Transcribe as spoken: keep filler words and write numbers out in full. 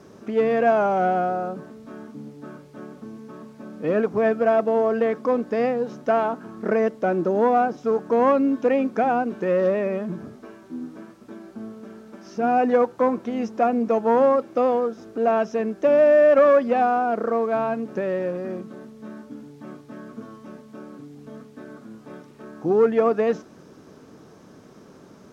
supiera. El juez bravo le contesta, retando a su contrincante. Salió conquistando votos, placentero y arrogante. Julio de